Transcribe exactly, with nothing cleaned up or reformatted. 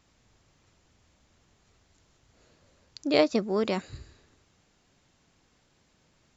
дядя боря